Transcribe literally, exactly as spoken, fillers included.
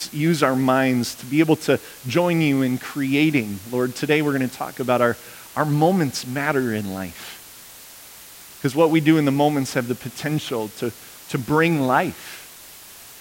use our minds to be able to join you in creating. Lord, today we're going to talk about our, our moments matter in life. Because what we do in the moments have the potential to, to bring life.